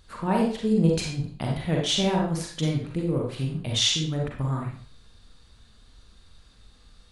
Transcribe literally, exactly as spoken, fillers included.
quietly knitting, and her chair was gently rocking as she went by.